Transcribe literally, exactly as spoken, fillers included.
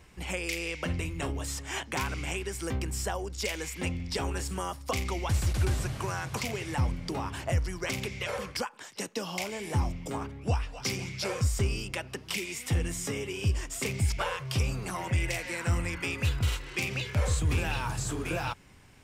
Hey, but they know us. Got them haters looking so jealous. Nick Jonas, motherfucker. I see girls are grind, crew it loud. Every record that we drop, that the whole loud. G J C got the keys to the city. Six five king, homie, that can only be me. Be me. Surah, surah.